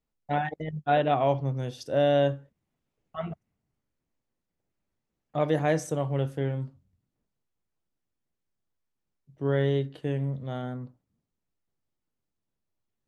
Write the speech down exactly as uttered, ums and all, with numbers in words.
Nein, leider auch noch nicht. Äh, aber wie heißt der nochmal der Film? Breaking, nein.